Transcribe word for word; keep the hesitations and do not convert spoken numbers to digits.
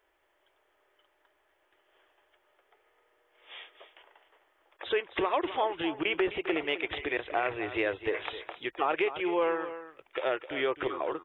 So in Cloud Foundry, we basically make experience as easy as this. You target your uh, to your cloud,